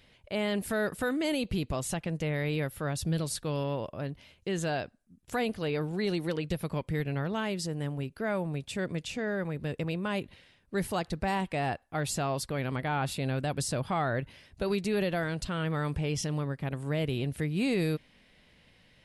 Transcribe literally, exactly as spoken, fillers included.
And for, for many people, secondary, or for us, middle school, is a frankly a really, really difficult period in our lives. And then we grow and we mature, and we and we might reflect back at ourselves going, oh my gosh, you know, that was so hard. But we do it at our own time, our own pace, and when we're kind of ready. And for you,